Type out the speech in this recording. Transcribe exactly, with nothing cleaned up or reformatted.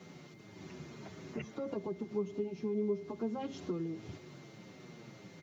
Ты что такой тупой, что ничего не можешь показать, что ли?